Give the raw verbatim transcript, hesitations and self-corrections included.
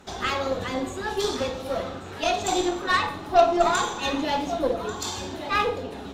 I will, I will serve you with food. Get ready to fly. Hope you all enjoy this movie. Thank you.